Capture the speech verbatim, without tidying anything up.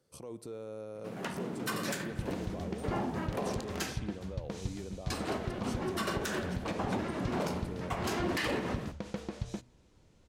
grote, grote daglicht van opbouwen. Dat soort dingen zie je dan wel. Hier en daar.